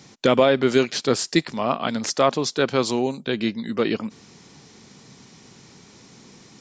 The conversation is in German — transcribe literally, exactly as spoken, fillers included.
Dabei bewirkt das Stigma einen Status der Person, der gegenüber ihren